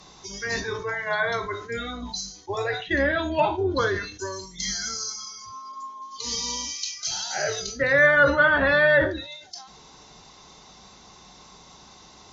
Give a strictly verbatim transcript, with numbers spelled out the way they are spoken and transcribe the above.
Man, the way I ever knew, but I can't walk away from you. I've never had